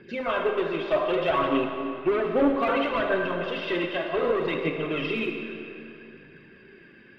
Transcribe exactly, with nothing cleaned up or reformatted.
تیم مردم به زیرساخت‌های جهانی. دوم کاری که باید انجام بشه شرکت‌های حوزه تکنولوژی